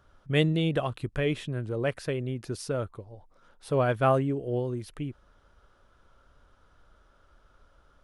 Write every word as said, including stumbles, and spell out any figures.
Men need occupation and Alexei needs a circle, so I value all these people.